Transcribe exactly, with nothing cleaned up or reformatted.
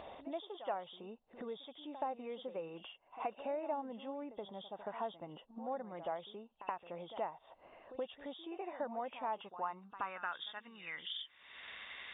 Missus Darcy, who was sixty-five years of age, had carried on the jewelry business of her husband, Mortimer Darcy, after his death, which preceded her more tragic one by about seven years.